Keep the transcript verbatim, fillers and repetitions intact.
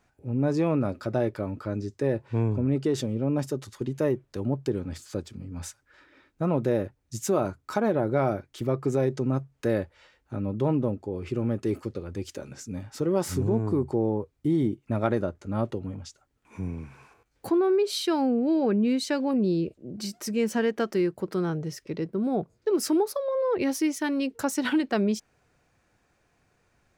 同じような課題感を感じて、うん、コミュニケーションいろんな人と取りたいって思ってるような人たちもいます。なので実は彼らが起爆剤となってあのどんどんこう広めていくことができたんですね。それはすごくこう、うん、いい流れだったなと思いました、うん、このミッションを入社後に実現されたということなんですけれども、でもそもそもの安井さんに課せられたミッション